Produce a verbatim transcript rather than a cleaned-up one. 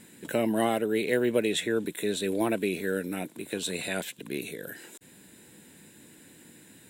the camaraderie. Everybody's here because they want to be here and not because they have to be here.